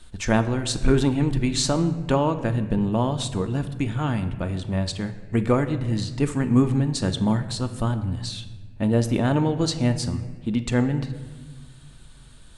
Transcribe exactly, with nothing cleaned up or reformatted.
The traveler, supposing him to be some dog that had been lost or left behind by his master, regarded his different movements as marks of fondness, and as the animal was handsome, he determined